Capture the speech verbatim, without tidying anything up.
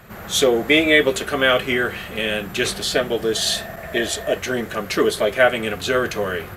So being able to come out here and just assemble this is a dream come true. It's like having an observatory